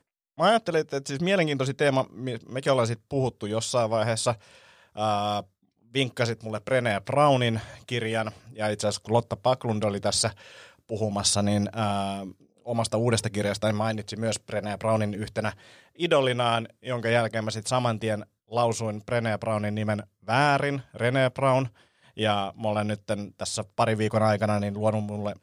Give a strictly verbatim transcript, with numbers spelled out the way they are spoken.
mä ajattelin, että siis mielenkiintoinen teema, mekin ollaan siitä puhuttu jossain vaiheessa, ää, vinkkasit mulle Brené Brownin kirjan, ja itse asiassa kun Lotta Backlund oli tässä puhumassa, niin ää, omasta uudesta kirjasta mainitsi myös Brené Brownin yhtenä idolinaan, jonka jälkeen mä sitten saman tien lausuin Brené Brownin nimen väärin, René Brown, ja mä olen nyt tässä pari viikon aikana niin luonut mulle